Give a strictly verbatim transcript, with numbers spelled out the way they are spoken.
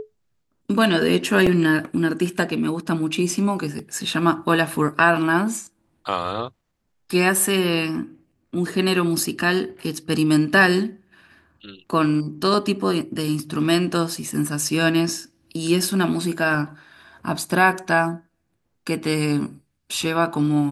Bueno, de hecho hay una, un artista que me gusta muchísimo que se, se llama Olafur Arnalds, Ah, que hace un género musical experimental mm, con todo tipo de, de instrumentos y sensaciones, y es una música abstracta que te lleva como